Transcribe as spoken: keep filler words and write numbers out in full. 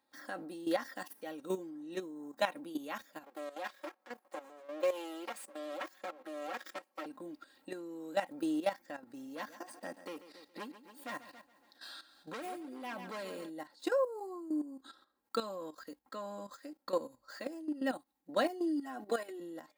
Viaja hacia algún lugar, viaja, viaja, ¿a dónde irás? Viaja, viaja hacia algún lugar, viaja, viaja hasta aterrizar. Vuela, vuela, ¡yu! Coge, coge, cógelo. Vuela, vuela,